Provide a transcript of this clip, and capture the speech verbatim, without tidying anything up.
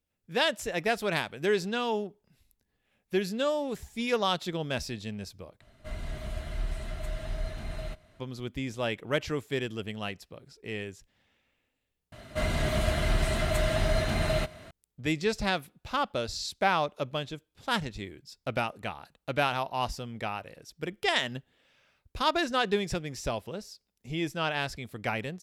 That's like that's what happened. There is no there's no theological message in this book. Problems with these like retrofitted Living Lights books is they just have Papa spout a bunch of platitudes about God, about how awesome God is. But again, Papa is not doing something selfless. He is not asking for guidance.